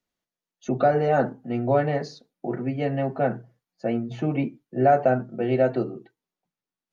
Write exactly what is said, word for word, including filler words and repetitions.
Sukaldean nengoenez, hurbilen neukan zainzuri latan begiratu dut.